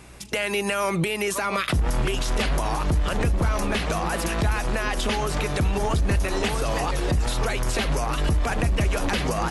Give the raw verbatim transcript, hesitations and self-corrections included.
Standing on business, I'm a big stepper. Underground methods, top notch hoes, get the most, not the lesser. Straight terror, product of your error.